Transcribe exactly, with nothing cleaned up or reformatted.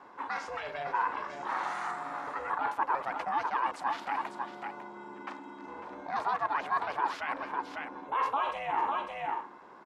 Gottverdammte Kirche als Versteck. Ihr solltet euch wirklich was schämen. Was wollt ihr? Wollt ihr?